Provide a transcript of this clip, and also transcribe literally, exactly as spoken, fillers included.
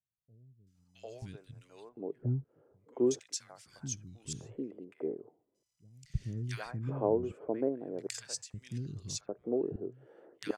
overvældende noget mod dem. Gud skal tak for hans uudstrækkelige gave. Jeg, Paulus, formaner jer ved Kristi mildhed og sagtmodighed. Jeg